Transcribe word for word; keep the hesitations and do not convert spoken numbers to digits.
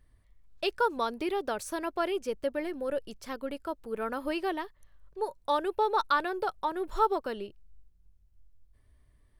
ଏକ ମନ୍ଦିର ଦର୍ଶନ ପରେ ଯେତେବେଳେ ମୋର ଇଚ୍ଛାଗୁଡ଼ିକ ପୂରଣ ହୋଇଗଲା, ମୁଁ ଅନୁପମ ଆନନ୍ଦ ଅନୁଭବ କଲି।